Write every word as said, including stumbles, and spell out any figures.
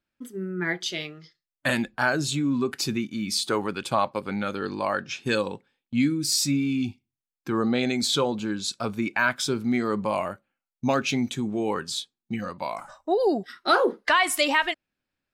marching. And as you look to the east over the top of another large hill, you see the remaining soldiers of the Axe of Mirabar marching towards Mirabar. Ooh. Oh, guys, they haven't